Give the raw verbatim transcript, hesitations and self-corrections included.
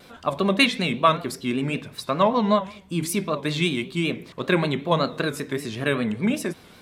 Автоматичний банківський ліміт встановлено, і всі платежі, які отримані понад тридцять тисяч гривень в місяць,